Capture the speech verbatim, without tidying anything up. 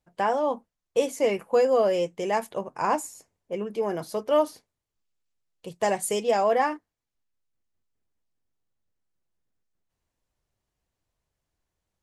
adaptado es el juego de The Last of Us, el último de nosotros, que está la serie ahora.